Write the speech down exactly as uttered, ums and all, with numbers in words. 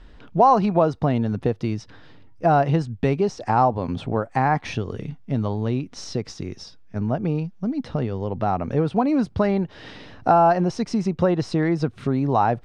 while he was playing in the fifties, uh, his biggest albums were actually in the late sixties. And let me let me tell you a little about him. It was when he was playing uh, in the sixties. He played a series of free live